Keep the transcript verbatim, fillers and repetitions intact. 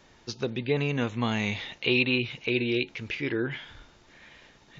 This is the beginning of my eighty eighty-eight computer.